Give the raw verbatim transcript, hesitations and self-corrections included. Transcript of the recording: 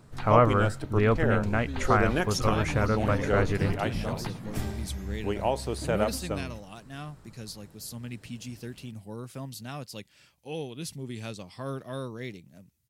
However, the opening night triumph was overshadowed by tragedy. We also set I'm up some... that a lot now, because like with so many P G thirteen horror films now, it's like, oh, this movie has a hard R rating. Um,